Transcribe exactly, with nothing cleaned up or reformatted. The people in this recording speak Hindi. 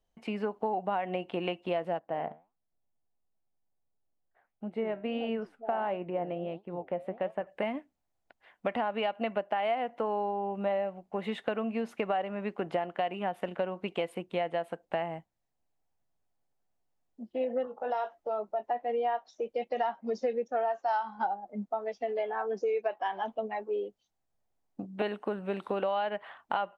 चीजों को उभारने के लिए किया जाता है। मुझे अभी उसका आइडिया नहीं है कि वो कैसे कर सकते हैं। बट हाँ, अभी आपने बताया है तो मैं वो कोशिश करूंगी उसके बारे में भी कुछ जानकारी हासिल करूं कि कैसे किया जा सकता है। जी बिल्कुल, आप अ, पता करिए, आप सीखे, फिर आप मुझे भी थोड़ा सा इंफॉर्मेशन देना, मुझे भी बताना, तो मैं भी। बिल्कुल बिल्कुल। और आप